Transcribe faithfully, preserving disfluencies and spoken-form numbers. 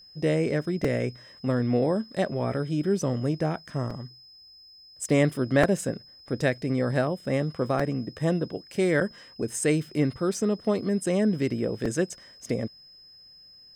Day every day. Learn more at water heaters only dot com. Stanford Medicine, protecting your health and providing dependable care with safe in-person appointments and video visits. Stanford